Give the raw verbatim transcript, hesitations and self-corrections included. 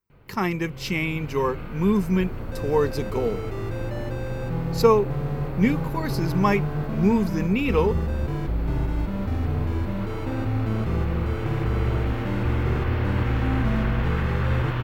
kind of change or movement towards a goal. So, new courses might move the needle